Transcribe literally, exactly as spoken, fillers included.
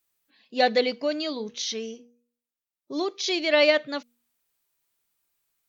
Я далеко не лучший. Лучший, вероятно,